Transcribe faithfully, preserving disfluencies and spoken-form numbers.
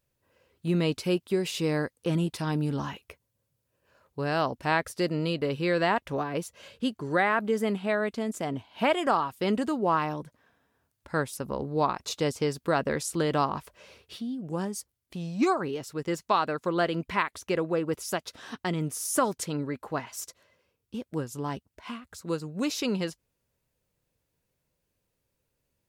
You may take your share any time you like." Well, Pax didn't need to hear that twice. He grabbed his inheritance and headed off into the wild. Percival watched as his brother slid off. He was furious with his father for letting Pax get away with such an insulting request. It was like Pax was wishing his